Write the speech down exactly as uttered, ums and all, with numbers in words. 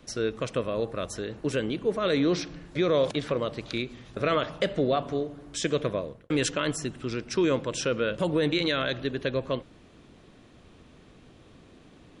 kosztowało pracy urzędników, ale już Biuro Informatyki w ramach ePUAP-u przygotowało. Mieszkańcy, którzy czują potrzebę pogłębienia jak gdyby tego kontaktu,